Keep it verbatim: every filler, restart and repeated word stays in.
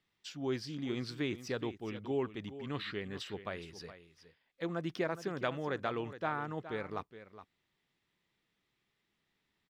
suo esilio in Svezia dopo il golpe di Pinochet nel suo paese. È una dichiarazione d'amore da lontano per la